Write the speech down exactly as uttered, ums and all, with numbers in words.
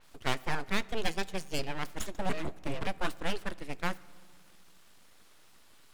Asta a lucrat timp de zece zile la sfârșitul unui cocktail, reconstruind fortificația